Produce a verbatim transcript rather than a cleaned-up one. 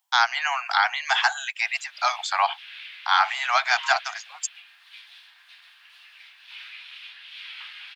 عاملين عاملين محل كريتيف قوي بصراحه، عاملين الواجهه بتاعته.